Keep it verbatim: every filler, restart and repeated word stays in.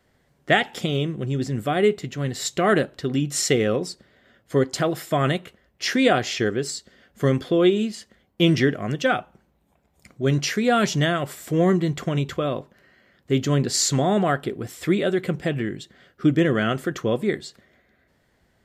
That came when he was invited to join a startup to lead sales for a telephonic triage service for employees injured on the job. When Triage Now formed in twenty twelve, they joined a small market with three other competitors who'd been around for twelve years.